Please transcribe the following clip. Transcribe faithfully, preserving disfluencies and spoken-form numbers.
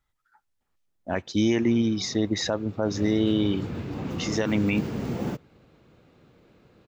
Aqui eles, eles sabem fazer esses alimentos